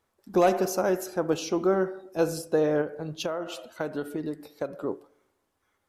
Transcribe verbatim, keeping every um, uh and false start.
Glycosides have a sugar as their uncharged hydrophilic head group.